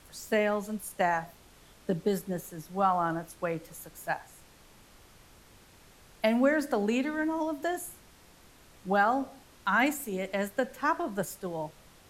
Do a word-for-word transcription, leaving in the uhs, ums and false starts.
for sales and staff, the business is well on its way to success. And where's the leader in all of this? Well, I see it as the top of the stool,